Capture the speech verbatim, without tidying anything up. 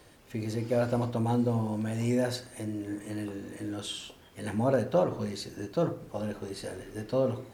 Fíjese que ahora estamos tomando medidas en, en, el, en, los, en las moras de todos los judici- de todos los poderes judiciales, de todos los